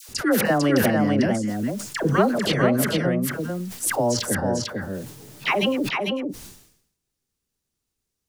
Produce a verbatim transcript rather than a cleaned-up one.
To her family, to her family dynamics, dynamics, the brunt of caring, caring, caring for them falls for her. I think, I think.